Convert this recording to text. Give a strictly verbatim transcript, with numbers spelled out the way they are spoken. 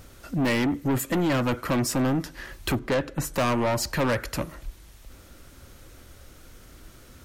name with any other consonant to get a Star Wars character.